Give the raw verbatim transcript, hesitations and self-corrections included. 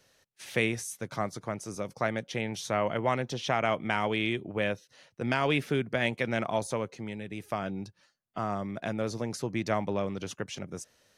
face the consequences of climate change. So I wanted to shout out Maui with the Maui Food Bank and then also a community fund. Um, and those links will be down below in the description of this.